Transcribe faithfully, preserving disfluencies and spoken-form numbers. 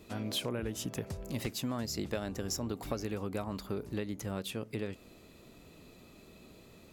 sur la laïcité. Effectivement, et c'est hyper intéressant de croiser les regards entre la littérature et la